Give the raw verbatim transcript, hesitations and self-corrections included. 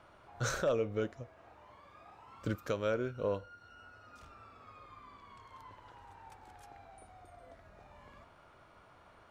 Ale beka. Tryb kamery, o.